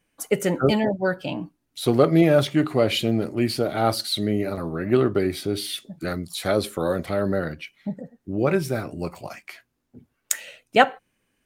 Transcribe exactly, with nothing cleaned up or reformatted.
It's an okay. inner working. So let me ask you a question that Lisa asks me on a regular basis and has for our entire marriage. What does that look like? Yep.